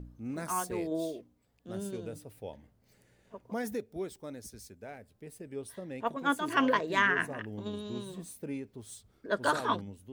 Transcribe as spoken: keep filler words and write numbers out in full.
na ah, sede. Do... Nasceu hum. dessa forma. Mas depois, com a necessidade, percebeu-se também que precisava que os alunos dos distritos, os alunos do